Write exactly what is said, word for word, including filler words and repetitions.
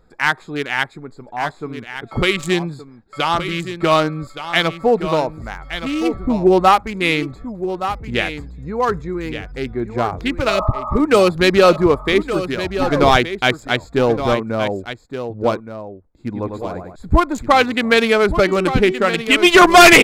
Actually, an action with some awesome equations, awesome zombies, equations, guns, zombies, and a full guns, developed map. And he a full who will not be named, who will not be yet. named. You are doing yet. a good you job. Keep it up. Who knows? Maybe I'll do a face reveal. Even though I, I, I still don't know. I still what know he looks like. Support this project and many others by going to Patreon and give me your money.